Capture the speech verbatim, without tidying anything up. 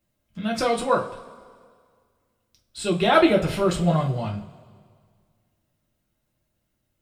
And that's how it's worked. So Gabby got the first one-on-one.